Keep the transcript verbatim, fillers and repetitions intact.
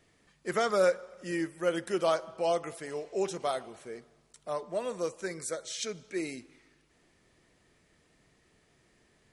If ever you've read a good biography or autobiography, uh, one of the things that should be